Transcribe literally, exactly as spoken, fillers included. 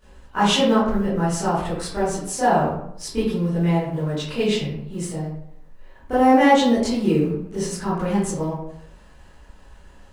"I should not permit myself to express it so, speaking with a man of no education," he said. "But I imagine that to you this is comprehensible."